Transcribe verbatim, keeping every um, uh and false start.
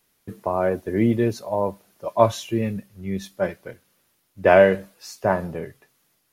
by the readers of the Austrian newspaper "Der Standard".